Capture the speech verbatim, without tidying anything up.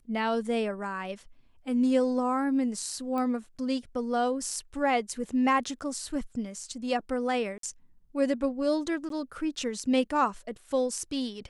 Now they arrive, and the alarm in the swarm of bleak below spreads with magical swiftness to the upper layers, where the bewildered little creatures make off at full speed.